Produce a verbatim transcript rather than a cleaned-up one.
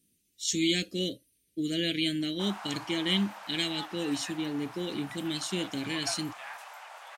Zuiako udalerrian dago parkearen Arabako isurialdeko informazio eta harrera zentroa.